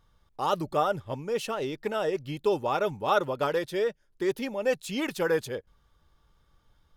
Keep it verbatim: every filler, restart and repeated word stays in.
આ દુકાન હંમેશા એકના એક ગીતો વારંવાર વગાડે છે, તેથી મને ચીડ ચડે છે.